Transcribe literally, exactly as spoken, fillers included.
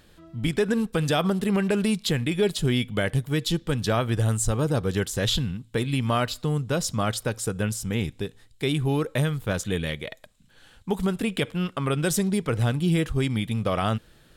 बीते दिन पंजाब मंत्रिमंडल की चंडीगढ़ च हुई एक बैठक विच पंजाब विधान सभा का बजट सैशन पहली मार्च तो दस मार्च तक सदन समेत कई होर अहम फैसले लै गए। मुख मंत्री कैप्टन अमरिंदर सिंह की प्रधानगी हेठ हुई मीटिंग दौरान